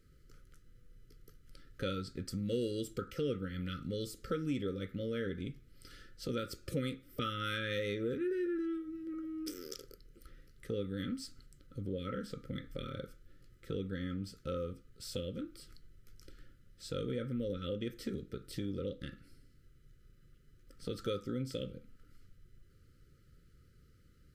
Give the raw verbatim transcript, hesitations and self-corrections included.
because it's moles per kilogram, not moles per liter like molarity. So that's zero point five kilograms of water, so zero point five kilograms of solvent. So we have a molality of two, but two little n. So let's go through and solve it.